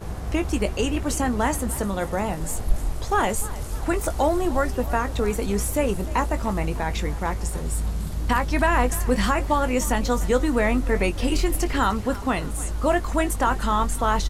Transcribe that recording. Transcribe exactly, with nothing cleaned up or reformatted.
fifty to eighty percent less than similar brands. Plus, Quince only works with factories that use safe and ethical manufacturing practices. Pack your bags with high-quality essentials you'll be wearing for vacations to come with Quince. Go to quince.com slash